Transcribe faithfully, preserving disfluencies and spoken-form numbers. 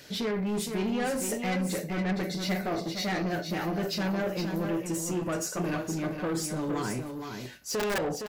share these videos, and remember to check out the channel, the other channel, in order to see what's coming up in your personal life. So